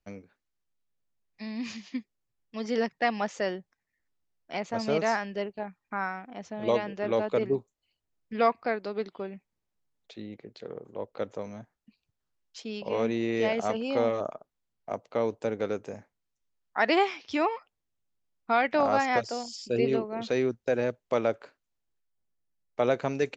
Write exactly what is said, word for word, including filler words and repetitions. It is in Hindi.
अंग। हम्म, मुझे लगता है मसल। ऐसा मेरा मसल्स। अंदर का। हाँ, ऐसा मेरा लॉक अंदर का लॉक कर दिल। दूं? लॉक कर दो बिल्कुल। ठीक है, चलो लॉक करता हूँ मैं। ठीक है। और ये क्या ये सही आपका है? आपका उत्तर गलत है। अरे, क्यों? हर्ट होगा या आपका तो सही दिल होगा? सही उत्तर है पलक। पलक हम देख